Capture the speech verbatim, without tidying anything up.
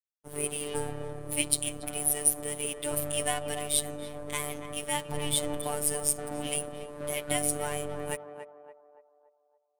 very low, which increases the rate of evaporation, and evaporation causes cooling. That is why